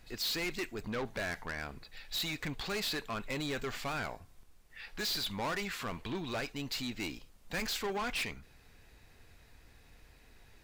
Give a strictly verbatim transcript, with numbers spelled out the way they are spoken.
It saved it with no background, so you can place it on any other file. This is Marty from Blue Lightning T V. Thanks for watching.